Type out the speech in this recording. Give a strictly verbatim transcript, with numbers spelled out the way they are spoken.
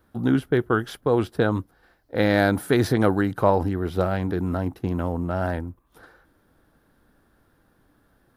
newspaper exposed him, and facing a recall, he resigned in nineteen oh nine.